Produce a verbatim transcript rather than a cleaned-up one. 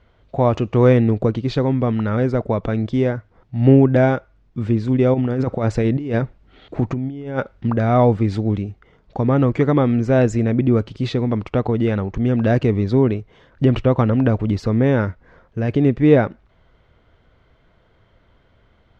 kwa watoto wenu, kuhakikisha kwamba mnaweza kuwapangia muda vizuri au mnaweza kuwasaidia kutumia muda wao vizuri. Kwa maana ukiwa kama mzazi inabidi uhakikishe kwamba mtoto wako je anatumia muda wake vizuri, je mtoto wako ana muda wa kujisomea, lakini pia